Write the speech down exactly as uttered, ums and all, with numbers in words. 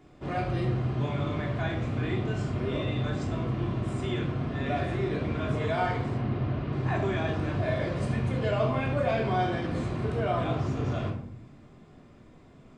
Bom, meu nome é Caio de Freitas e nós estamos no C I A. Brasília? Em Brasília. Goiás? É Goiás, né? É, Distrito Federal não é Goiás mais, né? Distrito Federal. Graças a Deus.